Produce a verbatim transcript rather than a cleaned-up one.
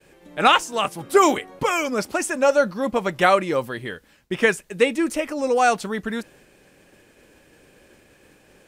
And Ocelots will do it. Boom, let's place another group of Agouti over here, because they do take a little while to reproduce.